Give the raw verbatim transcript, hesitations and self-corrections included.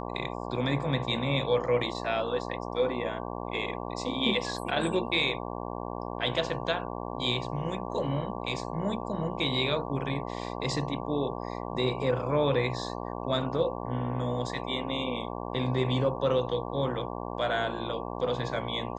El futuro médico me tiene horrorizado esa historia. Eh, sí, es algo que hay que aceptar y es muy común, es muy común que llegue a ocurrir ese tipo de errores cuando no se tiene el debido protocolo para los procesamientos